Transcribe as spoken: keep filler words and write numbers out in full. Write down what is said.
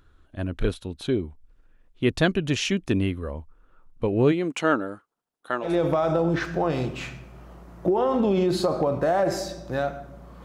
and a pistol too. He attempted to shoot the Negro, but William Turner, Colonel... é levado a um expoente. Quando isso acontece, né,